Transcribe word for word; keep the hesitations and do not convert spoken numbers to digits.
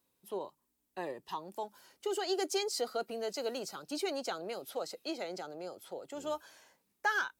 做耳旁风，就是说一个坚持和平的这个立场，的确你讲的没有错，叶小妍讲的没有错，就是说大